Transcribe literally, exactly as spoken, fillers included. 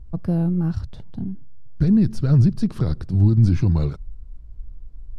gemacht. Dann. Benny zweiundsiebzig fragt, wurden Sie schon mal